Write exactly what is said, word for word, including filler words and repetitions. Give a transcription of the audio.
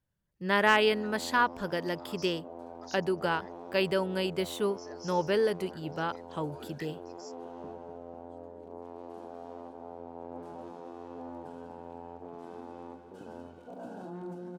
ꯅꯥꯔꯥꯌꯟ ꯃꯁꯥ ꯐꯒꯠꯂꯛꯈꯤꯗꯦ ꯑꯗꯨꯒ ꯀꯩꯗꯧꯉꯩꯗꯁꯨ ꯅꯣꯚꯦꯜ ꯑꯗꯨ ꯏꯕ ꯍꯧꯈꯤꯗꯦ꯫